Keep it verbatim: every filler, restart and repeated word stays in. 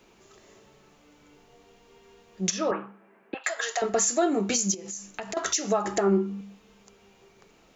джой и как же там по своему пиздец а так чувак там